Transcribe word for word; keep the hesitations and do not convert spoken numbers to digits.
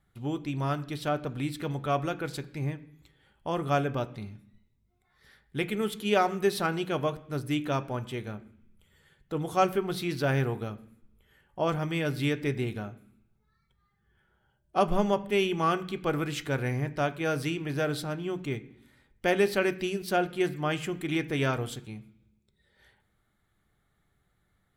مضبوط ایمان کے ساتھ ابلیس کا مقابلہ کر سکتے ہیں اور غالب آتے ہیں۔ لیکن اس کی آمد ثانی کا وقت نزدیک آ پہنچے گا تو مخالف مسیح ظاہر ہوگا اور ہمیں اذیتیں دے گا۔ اب ہم اپنے ایمان کی پرورش کر رہے ہیں تاکہ عظیم اظہار ثانیوں کے پہلے ساڑھے تین سال کی آزمائشوں کے لیے تیار ہو سکیں۔